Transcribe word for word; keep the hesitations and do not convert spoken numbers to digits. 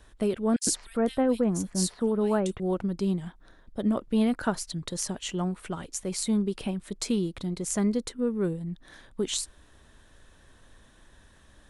They at once spread their wings and soared away toward Medina, but not being accustomed to such long flights, they soon became fatigued and descended to a ruin which